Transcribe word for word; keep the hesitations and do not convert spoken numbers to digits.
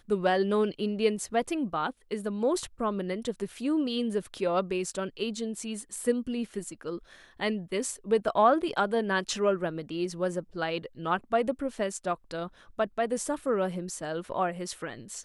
The well-known Indian sweating bath is the most prominent of the few means of cure based on agencies simply physical, and this, with all the other natural remedies, was applied not by the professed doctor but by the sufferer himself or his friends.